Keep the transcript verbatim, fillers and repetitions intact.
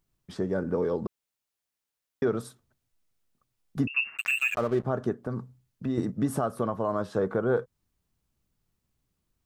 bir şey geldi o yolda. Gidiyoruz. Git, arabayı park ettim. Bir, bir saat sonra falan aşağı yukarı